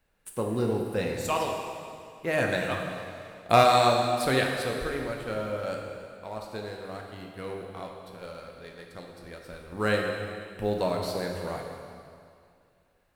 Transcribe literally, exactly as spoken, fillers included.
It's the little things. Subtle. Yeah, man. Um, so yeah, so pretty much uh, Austin and Rocky go out, uh, they, they tumble to the outside of the ring. Bulldog slams Rocky.